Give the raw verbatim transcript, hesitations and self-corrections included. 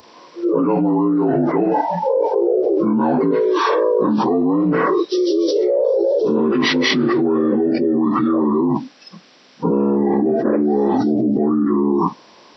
I don't know where you'll go. You're mounted and programmed. And I just listened to a local repeater, uh, local, uh, local body,